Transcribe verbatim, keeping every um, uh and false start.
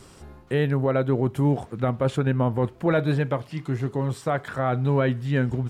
Et nous voilà de retour dans Passionnément Vote pour la deuxième partie que je consacre à No I D, un groupe